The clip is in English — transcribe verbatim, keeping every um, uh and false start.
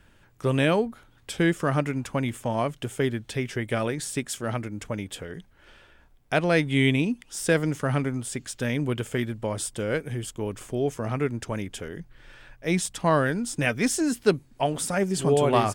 Glenelg, two for one hundred twenty-five, defeated Tea Tree Gully, six for one hundred twenty-two. Adelaide Uni, seven for one hundred sixteen, were defeated by Sturt, who scored four for one hundred twenty-two. East Torrens, now this is the, I'll save this one what to last.